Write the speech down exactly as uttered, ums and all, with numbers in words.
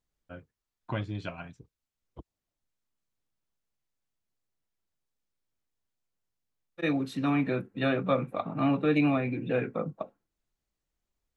呃关心小孩子。对我其中一个比较有办法，然后我对另外一个比较有办法。